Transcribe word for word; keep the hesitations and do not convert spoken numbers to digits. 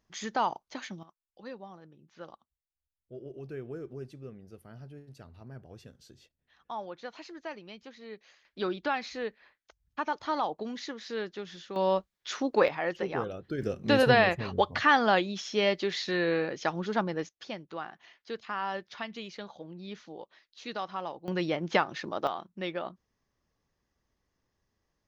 知道叫什么，我也忘了名字了。我我我对我也我也记不得名字，反正他就是讲他卖保险的事情。哦，我知道她是不是在里面就是有一段是她的她老公是不是就是说出轨还是怎样？出轨了，对的，没错没对对对，我错没错。看了一些就是小红书上面的片段，就她穿着一身红衣服去到她老公的演讲什么的，那个